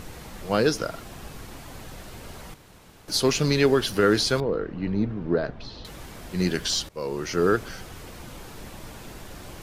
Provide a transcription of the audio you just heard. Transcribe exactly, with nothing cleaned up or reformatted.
Why is that? Social media works very similar. You need reps. You need exposure.